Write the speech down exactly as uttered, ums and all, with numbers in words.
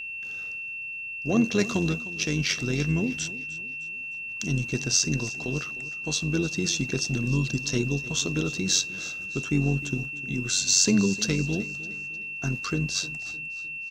One click on the change layer mode and you get a single color possibilities, you get the multi-table possibilities, but we want to use single table and print